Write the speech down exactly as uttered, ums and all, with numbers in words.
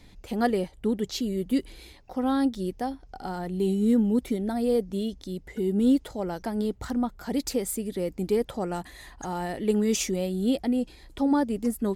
땡알레 두두 치유두 코랑기다 레유 무투 나예 디기 페미 토라 강이 파르마 카리체시그레 딘데 토라 링웨 슈에이 아니 토마디 딘스노